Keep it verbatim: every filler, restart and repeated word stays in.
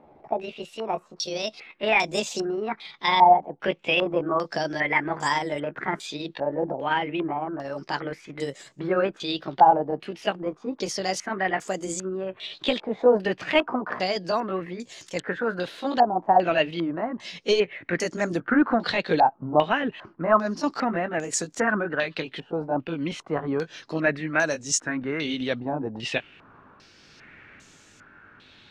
très difficile à situer et à définir à côté des mots comme la morale, les principes, le droit lui-même. On parle aussi de bioéthique, on parle de toutes sortes d'éthiques et cela semble à la fois désigner quelque chose de très concret dans nos vies, quelque chose de fondamental dans la vie humaine et peut-être même de plus concret que la morale, mais en même temps quand même avec ce terme grec, quelque chose d'un peu mystérieux qu'on a du mal à distinguer et il y a bien des différences.